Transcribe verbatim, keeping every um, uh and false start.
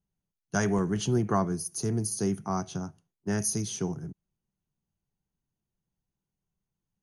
They were originally brothers Tim and Steve Archer, Nancy Shorten.